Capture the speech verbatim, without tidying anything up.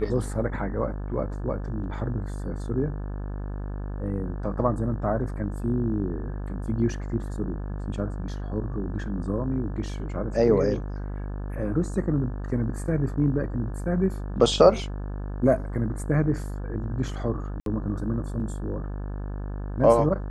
بص هقولك حاجه. وقت وقت وقت الحرب في في سوريا. آه، ط- طبعا زي ما انت عارف كان في كان في جيوش كتير في سوريا. كان في مش عارف الجيش الحر والجيش النظامي والجيش مش عارف ايوه ايه. ايوه. آه، روسيا كانت بت- كانت بتستهدف مين بقى؟ كانت بتستهدف. بشار. لا، كانت بتستهدف الجيش الحر اللي هم كانوا مسميين نفسهم الثوار. في نفس اه. الوقت